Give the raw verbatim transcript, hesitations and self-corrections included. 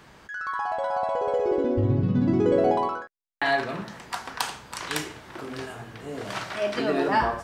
album இதுக்குள்ள வந்து